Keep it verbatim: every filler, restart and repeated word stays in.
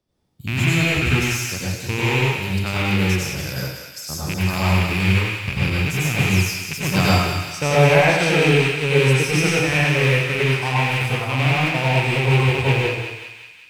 User is skeptical anytime there's like a somehow new and this is this done. So it actually is this is apparently a pretty common phenomenon. All people